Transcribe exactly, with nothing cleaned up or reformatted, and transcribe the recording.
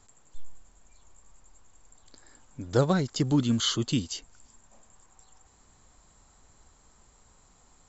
давайте будем шутить.